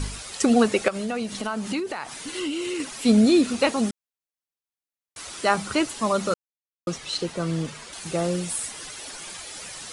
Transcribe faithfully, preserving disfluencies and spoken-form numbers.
Tout le monde était comme, no, you cannot do that. Fini, il faut que t'attendre. Puis après, tu prendras ton pause. Puis j'étais comme, guys,